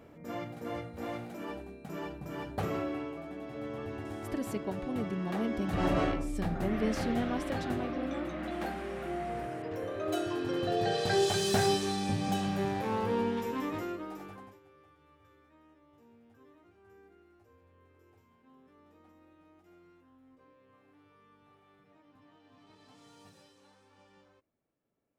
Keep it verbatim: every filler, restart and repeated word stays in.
Stres se compune din momente în care suntem versiunea noastră cea mai bună,